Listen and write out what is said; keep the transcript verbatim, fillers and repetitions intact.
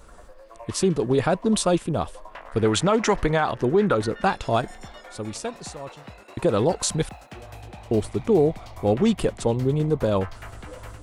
It seemed that we had them safe enough, for there was no dropping out of the windows at that height, so we sent the sergeant to get a locksmith to force the door while we kept on ringing the bell.